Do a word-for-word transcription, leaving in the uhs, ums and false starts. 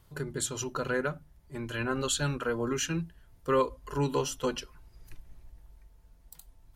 que empezó su carrera entrenándose en Revolution Pro Rudos Dojo.